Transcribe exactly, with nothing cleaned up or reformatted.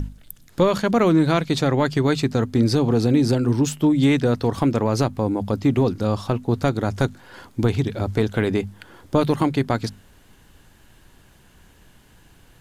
په خبر او نګار کې چارواکي وایي چې تر پنځه ورځنی ځنډ وروسته یې د تورخم دروازه په موقتی ډول د خلکو تګ راتګ بهیر پیل کړی دی. په تورخم کې پاکستان